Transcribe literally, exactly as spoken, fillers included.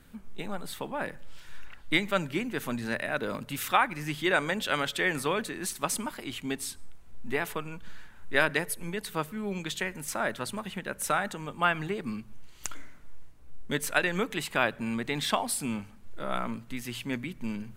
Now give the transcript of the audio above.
Irgendwann ist es vorbei. Irgendwann gehen wir von dieser Erde. Und die Frage, die sich jeder Mensch einmal stellen sollte, ist, was mache ich mit der von ja, der mir zur Verfügung gestellten Zeit? Was mache ich mit der Zeit und mit meinem Leben? Mit all den Möglichkeiten, mit den Chancen, ähm, die sich mir bieten.